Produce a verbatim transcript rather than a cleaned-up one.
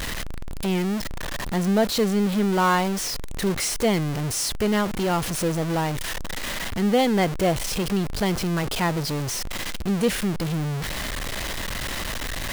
and, as much as in him lies, to extend and spin out the offices of life, and then let death take me planting my cabbages, indifferent to him.